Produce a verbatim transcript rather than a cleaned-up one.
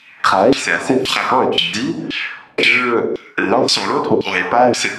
travail, c'est assez frappant et tu te dis que l'un sans l'autre, on pourrait pas cette